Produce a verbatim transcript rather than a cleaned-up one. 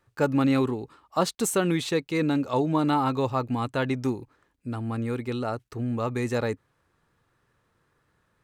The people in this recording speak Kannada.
ಪಕ್ಕದ್ಮನೆಯವ್ರು ಅಷ್ಟ್ ಸಣ್ ವಿಷ್ಯಕ್ಕೆ ನಂಗ್ ಅವಮಾನ ಆಗೋ ಹಾಗ್ ಮಾತಾಡಿದ್ದು ನಮ್ಮನೆಯೋರ್ಗೆಲ್ಲ ತುಂಬಾ ಬೇಜಾರಾಯ್ತು.